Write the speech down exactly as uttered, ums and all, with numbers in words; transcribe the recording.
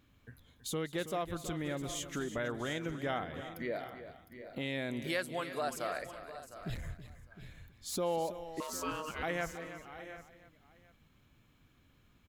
So it gets offered to me on the street by a random guy. Yeah. And he has one glass eye. So I have